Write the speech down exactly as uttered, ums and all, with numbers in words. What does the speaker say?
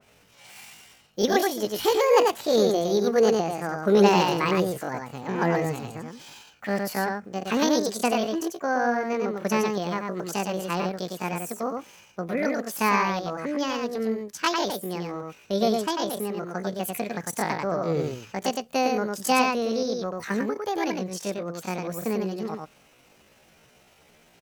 이것이 이제 최근에 특히 이제 이 부분에 대해서 고민들이 네. 많이 있을 것 같아요. 음. 언론사에서. 그렇죠. 네, 당연히 기자들의 편집권은 뭐 보장해야 하고 뭐 기자들이 자유롭게 기사를 쓰고 뭐 물론 그 기사의 뭐 함량이 좀 차이가 있으면 뭐 의견이 차이가 있으면 뭐 거기에 대해서 데스크를 거치더라도 음. 어쨌든 뭐 기자들이 뭐 광고 때문에 눈치를 보고 기사를 못 쓰는 일은 좀 없.